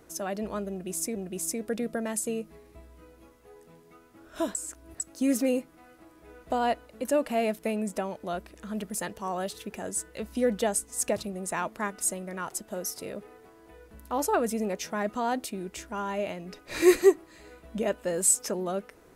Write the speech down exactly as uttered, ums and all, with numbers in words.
so I didn't want them to be, su to be super duper messy. Excuse me. But it's okay if things don't look one hundred percent polished, because if you're just sketching things out, practicing, they're not supposed to. Also, I was using a tripod to try and get this to look